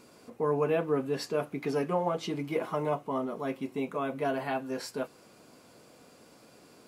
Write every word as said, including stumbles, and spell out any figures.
or whatever of this stuff, because I don't want you to get hung up on it like you think, oh, I've got to have this stuff.